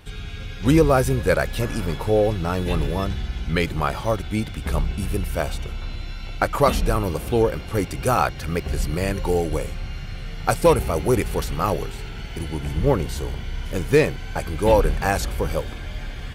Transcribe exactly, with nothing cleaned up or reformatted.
Realizing that I can't even call nine one one made my heartbeat become even faster. I crouched down on the floor and prayed to God to make this man go away. I thought if I waited for some hours, it would be morning soon, and then I can go out and ask for help.